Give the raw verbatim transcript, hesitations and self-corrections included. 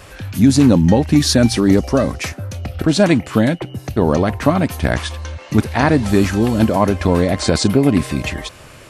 using a multi-sensory approach, presenting print or electronic text with added visual and auditory accessibility features.